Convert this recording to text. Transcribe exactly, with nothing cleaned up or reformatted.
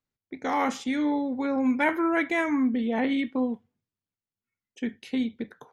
because you will never again be able to keep it quiet.